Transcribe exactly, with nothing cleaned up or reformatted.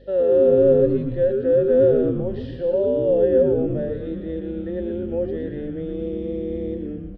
أولئك لا بشرى يومئذ للمجرمين